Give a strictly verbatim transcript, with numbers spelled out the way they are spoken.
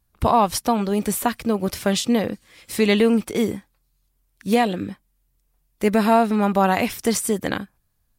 på avstånd och inte sagt något förrän nu, fyller lugnt i. Hjälm. Det behöver man bara efter sidorna.